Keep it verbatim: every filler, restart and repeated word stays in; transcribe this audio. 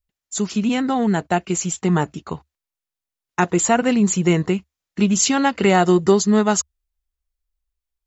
sugiriendo un ataque sistemático. A pesar del incidente, Trivision ha creado dos nuevas